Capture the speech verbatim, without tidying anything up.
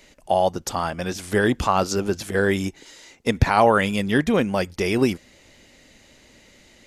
all the time. And it's very positive. It's very empowering. And you're doing like daily